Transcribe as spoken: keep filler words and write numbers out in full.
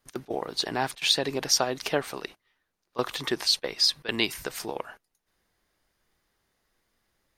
the boards and after setting it aside carefully, looked into the space beneath the floor.